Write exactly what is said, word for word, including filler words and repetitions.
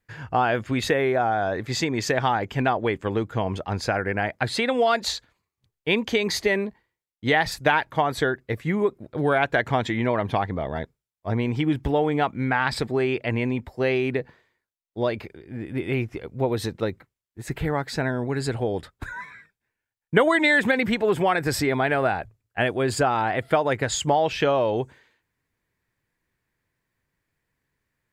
Uh, if we say, uh, if you see me, say hi. I cannot wait for Luke Combs on Saturday night. I've seen him once in Kingston. Yes, that concert. If you were at that concert, you know what I'm talking about, right? I mean, he was blowing up massively, and then he played like, what was it? Like, it's the K-Rock Center. What does it hold? Nowhere near as many people as wanted to see him. I know that. And it was, uh, it felt like a small show.